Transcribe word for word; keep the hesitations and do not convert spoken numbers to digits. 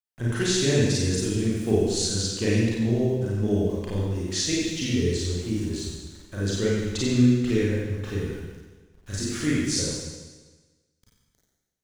And Christianity as the ruling force has gained more and more upon the extinct Judaism and heathenism, and has grown continually clearer and clearer as it freed itself